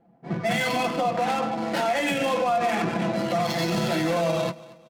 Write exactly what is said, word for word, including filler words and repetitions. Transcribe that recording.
Tenho nosso abraço a Ele louvaremos. Salve do Senhor.